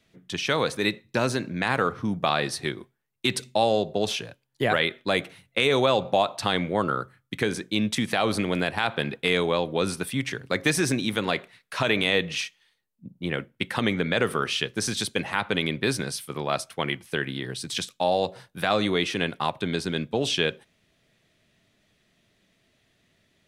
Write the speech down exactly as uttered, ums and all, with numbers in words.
to show us that it doesn't matter who buys who. It's all bullshit, yeah. right? Like A O L bought Time Warner because in two thousand, when that happened, A O L was the future. Like this isn't even like cutting edge, you know, becoming the metaverse shit. This has just been happening in business for the last twenty to thirty years. It's just all valuation and optimism and bullshit.